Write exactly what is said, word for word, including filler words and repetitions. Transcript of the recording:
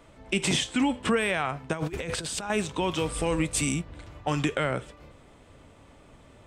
It is through prayer that we exercise God's authority on the earth.